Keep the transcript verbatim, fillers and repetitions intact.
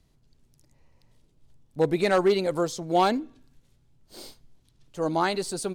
We'll begin our reading at verse one to remind us of some